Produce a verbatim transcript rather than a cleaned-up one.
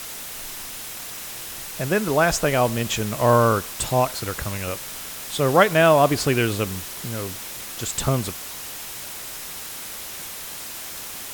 And then the last thing I'll mention are talks that are coming up. So right now, obviously, there's um, you know, just tons of